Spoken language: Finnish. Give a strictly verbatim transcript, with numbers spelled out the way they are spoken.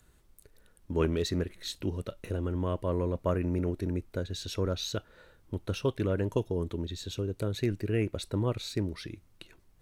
Voimme esimerkiksi tuhota elämän maapallolla parin minuutin mittaisessa sodassa, mutta sotilaiden kokoontumisissa soitetaan silti reipasta marssimusiikkia.